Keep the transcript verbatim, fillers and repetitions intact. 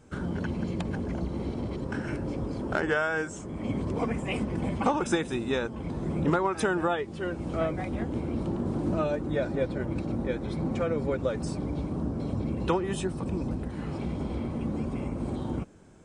Hi guys. Public safety. Public safety, yeah. You might want to turn right. Turn um, right here? Uh, yeah, yeah, turn. Yeah, just try to avoid lights. Don't use your fucking blinker.